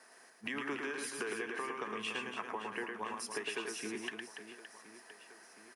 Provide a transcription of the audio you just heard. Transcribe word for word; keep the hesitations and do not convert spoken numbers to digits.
Due to this, the Electoral Commission appointed one special seat.